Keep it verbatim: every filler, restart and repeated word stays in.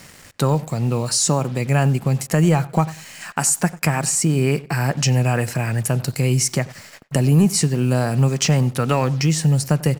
quando assorbe grandi quantità di acqua, a staccarsi e a generare frane, tanto che a Ischia dall'inizio del Novecento ad oggi sono state